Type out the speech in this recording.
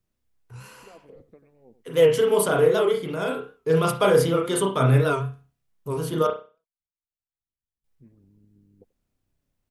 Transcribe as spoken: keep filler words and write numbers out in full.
No, pero esto no. De hecho, el mozzarella original es más parecido al queso panela. No sé si lo... Mm,